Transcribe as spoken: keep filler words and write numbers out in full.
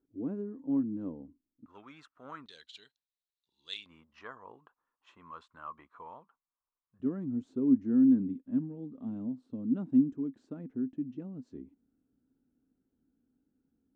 Whether or no Louise Poindexter, Lady Gerald, she must now be called, during her sojourn in the Emerald Isle saw nothing to excite her to jealousy.